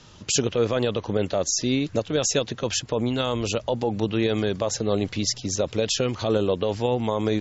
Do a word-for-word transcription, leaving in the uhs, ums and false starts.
przygotowywania dokumentacji. Natomiast ja tylko przypominam, że obok budujemy basen olimpijski z zapleczem, halę lodową, mamy